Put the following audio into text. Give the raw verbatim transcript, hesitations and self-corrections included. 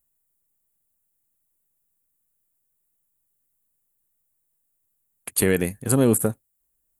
Qué chévere, eso me gusta.